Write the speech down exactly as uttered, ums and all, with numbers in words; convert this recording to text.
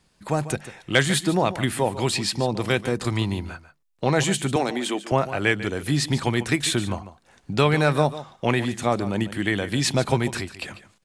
Quat, l'ajustement à plus fort grossissement devrait être minime. On ajuste donc la mise au point à l'aide de la vis micrométrique seulement. Dorénavant, on évitera de manipuler la vis macrométrique.